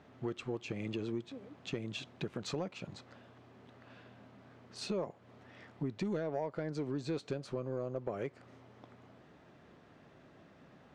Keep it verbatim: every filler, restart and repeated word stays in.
which will change as we change different selections. So we do have all kinds of resistance when we're on the bike.